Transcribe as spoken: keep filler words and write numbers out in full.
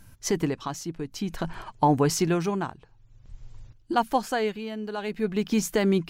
C'étaient les principaux titres. En voici le journal. La force aérienne de la République islamique